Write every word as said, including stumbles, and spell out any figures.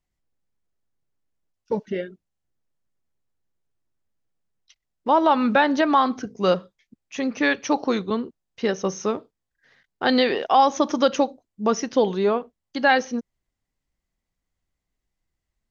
Çok iyi. Valla bence mantıklı. Çünkü çok uygun piyasası. Hani al satı da çok basit oluyor. Gidersiniz